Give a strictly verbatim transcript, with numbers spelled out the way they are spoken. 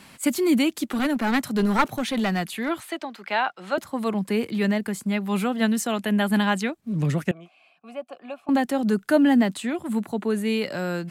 C'est une idée qui pourrait nous permettre de nous rapprocher de la nature. C'est en tout cas votre volonté. Lionel Cossignac, bonjour, bienvenue sur l'antenne d'Airzen Radio. Bonjour Camille. Vous êtes le fondateur de Comme la Nature. Vous proposez euh,